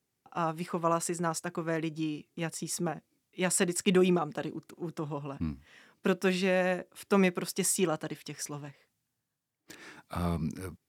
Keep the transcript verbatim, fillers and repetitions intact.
a vychovala si z nás takové lidi, jací jsme. Já se vždycky dojímám tady u, u tohohle, hmm. protože v tom je prostě síla tady v těch slovech. A